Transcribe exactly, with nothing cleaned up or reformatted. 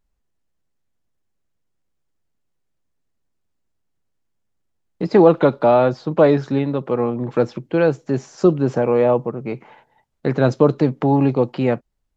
Es igual que acá, es un país lindo, pero en infraestructura es subdesarrollado porque el transporte público aquí